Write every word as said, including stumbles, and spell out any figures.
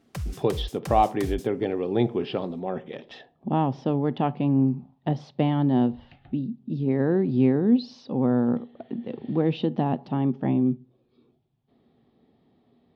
puts the property that they're going to relinquish on the market. Wow, so we're talking a span of year, years, or where should that time frame?